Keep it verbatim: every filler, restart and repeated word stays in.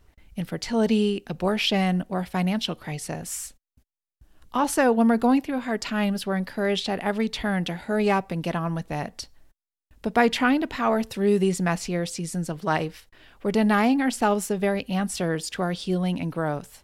infertility, abortion, or financial crisis. Also, when we're going through hard times, we're encouraged at every turn to hurry up and get on with it. But by trying to power through these messier seasons of life, we're denying ourselves the very answers to our healing and growth.